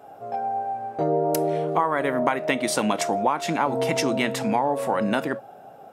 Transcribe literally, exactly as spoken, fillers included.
Alright everybody, thank you so much for watching. I will catch you again tomorrow for another